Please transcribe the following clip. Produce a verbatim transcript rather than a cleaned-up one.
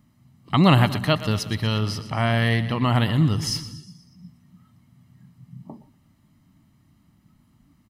I'm gonna have to cut this because I don't know how to end this.